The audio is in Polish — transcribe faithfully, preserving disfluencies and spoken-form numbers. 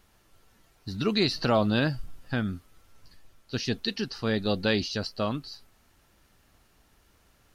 Z drugiej strony, hm, co się tyczy twojego odejścia stąd…